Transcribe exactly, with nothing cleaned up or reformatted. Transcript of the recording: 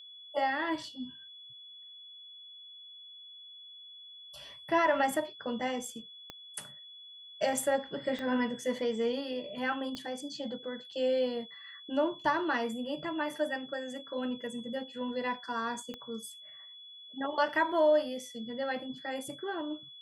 Você acha? Cara, mas sabe o que acontece? Esse questionamento que você fez aí realmente faz sentido, porque não tá mais, ninguém tá mais fazendo coisas icônicas, entendeu? Que vão virar clássicos. Não acabou isso, entendeu? Aí tem que ficar reciclando.